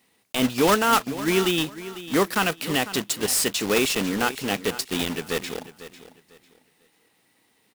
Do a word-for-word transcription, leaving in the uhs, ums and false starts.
And you're not really, you're kind of connected to the situation, you're not connected to the individual.